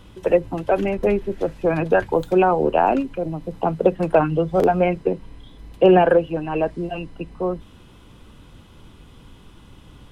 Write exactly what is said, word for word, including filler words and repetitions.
Presuntamente hay situaciones de acoso laboral que no se están presentando solamente en la Regional Atlántico,